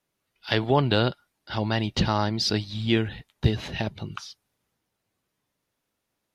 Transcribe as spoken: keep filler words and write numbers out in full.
I wonder how many times a year this happens.